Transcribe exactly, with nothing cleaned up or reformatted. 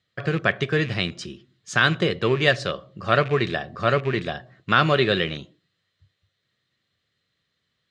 ବାଟରୁ ପାଟି କରି ଧାଇଁଛି, ସାଆନ୍ତେ ଦୌଡ଼ି ଆସ, ଘର ପୋଡ଼ିଲା, ଘର ପୋଡ଼ିଲା, ମା ମରିଗଲେଣି ।